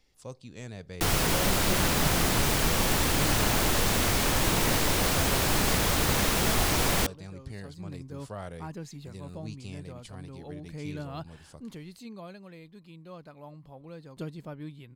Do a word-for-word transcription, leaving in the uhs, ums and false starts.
Fuck you and that baby. Like the only parents Monday through Friday. 亞洲市場嗰方面咧就咁都 OK 啦嚇。咁除此之外咧，我哋亦都見到特朗普咧就再次發表言。